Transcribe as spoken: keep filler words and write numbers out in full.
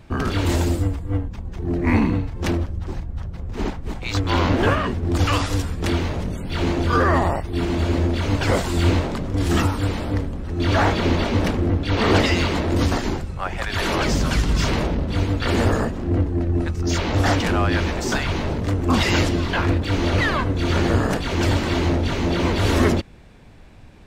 He's moved. I headed in my sights. It's the smallest Jedi I've ever seen.